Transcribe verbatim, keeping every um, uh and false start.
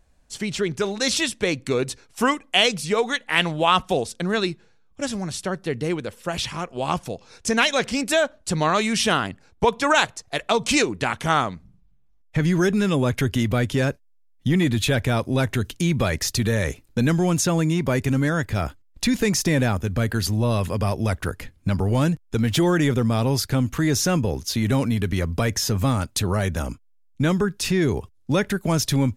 It's featuring delicious baked goods, fruit, eggs, yogurt, and waffles. And really, who doesn't want to start their day with a fresh, hot waffle? Tonight, La Quinta, tomorrow you shine. Book direct at L Q dot com. Have you ridden an electric e-bike yet? You need to check out Lectric E-Bikes today, the number one selling e-bike in America. Two things stand out that bikers love about Lectric. Number one, the majority of their models come pre-assembled, so you don't need to be a bike savant to ride them. Number two, Lectric wants to